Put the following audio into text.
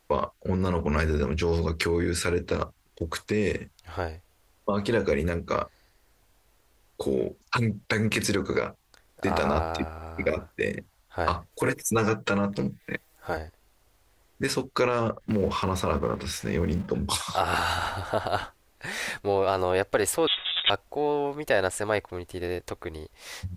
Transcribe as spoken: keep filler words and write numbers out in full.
ぱ女の子の間でも情報が共有されたっぽくて、はい。まあ、明らかになんか、こう、団団結力が出たなっていう気がああって、あ、はい。あ、これ繋がったなと思って。はい。で、そっからもう話さなくなったですね、よにんとも。ああ、もうあの、やっぱりそう、学校みたいな狭いコミュニティで特に